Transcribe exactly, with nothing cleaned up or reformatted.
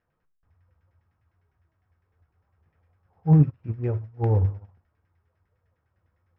Хуй тебе в голову!